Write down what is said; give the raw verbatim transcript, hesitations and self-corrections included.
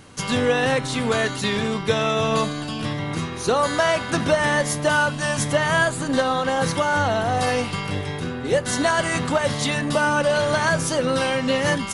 Direct you where to go. So make the best of this test and don't ask why. It's not a question but a lesson learned in